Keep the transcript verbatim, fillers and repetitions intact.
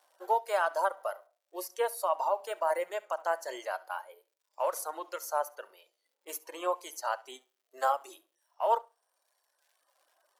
रंगों के आधार पर उसके स्वभाव के बारे में पता चल जाता है। और समुद्र शास्त्र में स्त्रियों की छाती, नाभि और